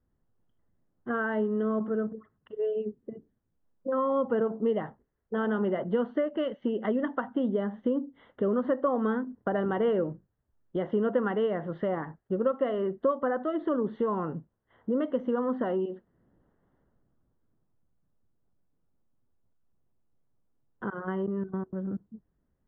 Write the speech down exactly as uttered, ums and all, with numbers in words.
Ay, no, pero ¿por qué? No, pero mira, no, no, mira, yo sé que si hay unas pastillas, ¿sí? Que uno se toma para el mareo y así no te mareas, o sea, yo creo que todo, para todo hay solución. Dime que sí vamos a ir. Ay, no, pero- no.